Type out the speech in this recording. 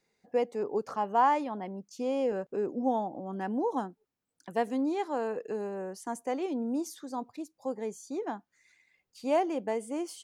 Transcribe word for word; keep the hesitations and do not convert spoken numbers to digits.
Ça peut être au travail, en amitié euh, euh, ou en, en amour, va venir euh, euh, s'installer une mise sous emprise progressive qui, elle, est basée